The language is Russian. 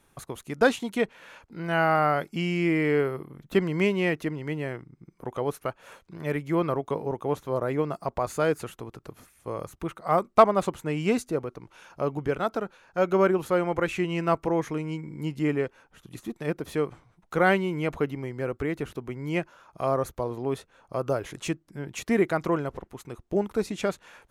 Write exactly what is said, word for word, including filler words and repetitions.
московские дачники, и тем не менее, тем не менее, руководство региона, руководство района опасается, что вот эта вспышка, а там она, собственно, и есть, и об этом губернатор говорил в своем обращении на прошлой неделе, что действительно это все крайне необходимые мероприятия, чтобы не расползлось дальше. Четыре контрольно-пропускных пункта сейчас